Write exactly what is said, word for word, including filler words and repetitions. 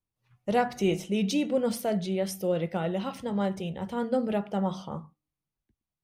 Rabtiet li jġibu nostalġija storika li ħafna Maltin għad għandhom rabta magħha.